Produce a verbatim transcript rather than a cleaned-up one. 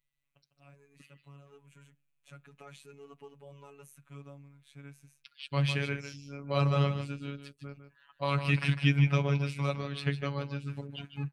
Aynen işte paralı bu çocuk. Çakıl taşlarını alıp alıp onlarla sıkıyordu amına şerefsiz. Vay şerefsiz. Vardan önce diyor tipleri. A K kırk yedi'nin tabancası var. Bıçak tabancası falan.